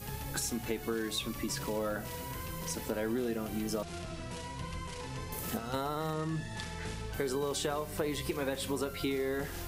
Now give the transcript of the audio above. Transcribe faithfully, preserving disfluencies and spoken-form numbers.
some papers from Peace Corps, stuff that I really don't use all. Um, here's a little shelf. I usually keep my vegetables up here.